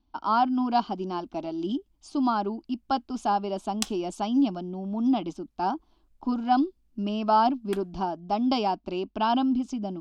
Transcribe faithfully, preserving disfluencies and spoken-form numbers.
ಆರುನೂರ ಹದಿನಾಲ್ಕರಲ್ಲಿ ಸುಮಾರು ಇಪ್ಪತ್ತು ಸಾವಿರ ಸಂಖ್ಯೆಯ ಸೈನ್ಯವನ್ನು ಮುನ್ನಡೆಸುತ್ತಾ ಖುರ್ರಂ ಮೇವಾರ್ ವಿರುದ್ಧ ದಂಡಯಾತ್ರೆ ಪ್ರಾರಂಭಿಸಿದನು.